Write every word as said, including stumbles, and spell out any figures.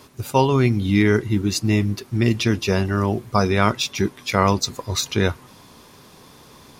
The following year he was named Major General by the Archduke Charles of Austria.